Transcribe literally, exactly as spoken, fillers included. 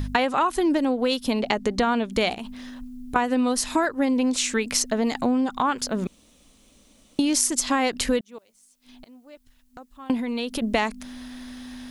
I have often been awakened at the dawn of day by the most heart-rending shrieks of an own aunt of mine. He used to tie up to a joist and whip upon her naked back